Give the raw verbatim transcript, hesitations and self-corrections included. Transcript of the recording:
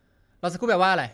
รอสักครู่แปลว่าอะไร